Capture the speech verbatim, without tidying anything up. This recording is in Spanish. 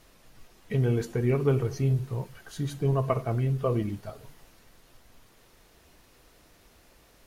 En el exterior del recinto existe un aparcamiento habilitado.